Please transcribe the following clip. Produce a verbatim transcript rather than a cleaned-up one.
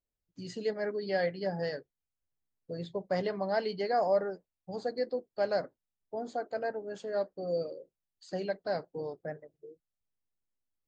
इसीलिए मेरे को ये आइडिया है। तो इसको पहले मंगा लीजिएगा, और हो सके तो कलर, कौन सा कलर वैसे आप अ, सही लगता है आपको पहनने के लिए?